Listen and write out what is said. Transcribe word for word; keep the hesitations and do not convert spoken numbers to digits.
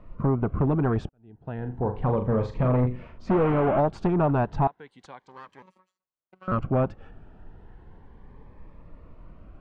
approved the preliminary spending plan for Calaveras County. C A O Altstein, on that topic, you talked a lot about what